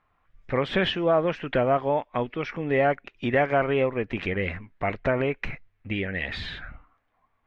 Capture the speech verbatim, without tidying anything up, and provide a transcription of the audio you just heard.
Prozesua adostuta dago hauteskundeak iragarri aurretik ere, Partalek dionez.